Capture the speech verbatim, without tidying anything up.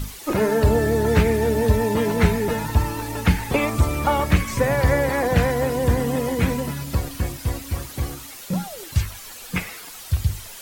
It's absurd.